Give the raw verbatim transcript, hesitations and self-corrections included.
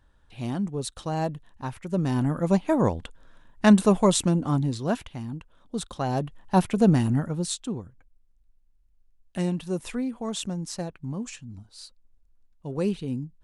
hand was clad after the manner of a herald, and the horseman on his left hand was clad after the manner of a steward. And the three horsemen sat motionless, awaiting